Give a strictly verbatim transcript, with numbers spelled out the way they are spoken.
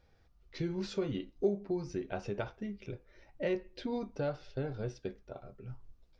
Que vous soyez opposé à cet article est tout à fait respectable.